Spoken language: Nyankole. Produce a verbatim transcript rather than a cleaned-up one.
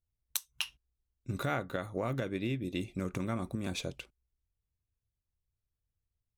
nkaaga wagabira ibiri notunga makumi ashatu.